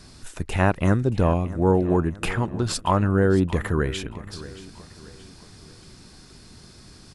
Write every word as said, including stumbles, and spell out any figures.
The cat and the dog were awarded countless honorary decorations.